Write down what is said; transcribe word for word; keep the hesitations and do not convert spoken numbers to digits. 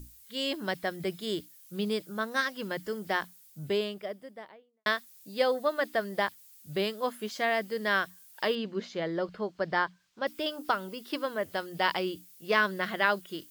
ꯒꯤ ꯃꯇꯝꯗꯒꯤ ꯃꯤꯅꯤꯠ ꯃꯉꯥꯒꯤ ꯃꯇꯨꯡꯗ ꯕꯦꯡꯛ ꯑꯗꯨꯗ ꯑꯩꯅ ꯌꯧꯕ ꯃꯇꯝꯗ ꯕꯦꯡꯛ ꯑꯣꯐꯤꯁꯔ ꯑꯗꯨꯅ ꯑꯩꯕꯨ ꯁꯦꯜ ꯂꯧꯊꯣꯛꯄꯗ ꯃꯇꯦꯡ ꯄꯥꯡꯕꯤꯈꯤꯕ ꯃꯇꯝꯗ ꯑꯩ ꯌꯥꯝꯅ ꯍꯔꯥꯎꯈꯤ꯫